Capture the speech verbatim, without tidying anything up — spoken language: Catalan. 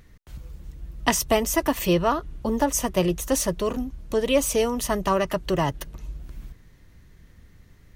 Es pensa que Febe, un dels satèl·lits de Saturn, podria ser un centaure capturat.